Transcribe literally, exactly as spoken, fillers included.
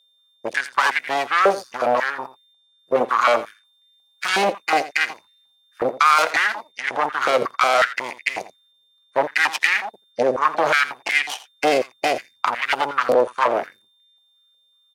which is private waivers, you're now going to have T A A. From R A, you're going to have R A A. From H A, you're going to have H A A, and whatever number following.